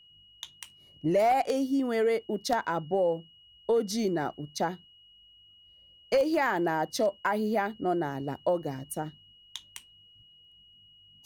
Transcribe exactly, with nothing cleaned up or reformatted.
Lee ehi nwere ụcha abụọ, ojii na ụcha. Ehi a na-achọ ahịhịa nọ n'ala ọ ga-ata.